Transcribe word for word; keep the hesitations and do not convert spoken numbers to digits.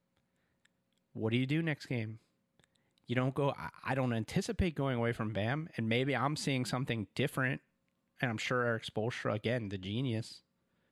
What do you do next game? You don't go, I don't anticipate going away from Bam, and maybe I'm seeing something different, and I'm sure Erik Spoelstra, again, the genius,